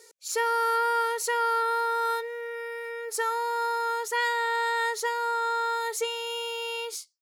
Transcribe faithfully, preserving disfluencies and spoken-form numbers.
说说说啥说西